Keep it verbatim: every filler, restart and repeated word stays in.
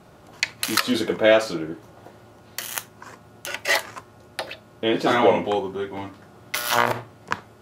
Just use a capacitor. And it's just I don't want to blow the big one.